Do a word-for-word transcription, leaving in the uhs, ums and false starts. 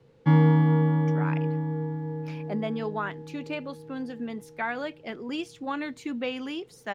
dried. And then you'll want two tablespoons of minced garlic, at least one or two bay leaves.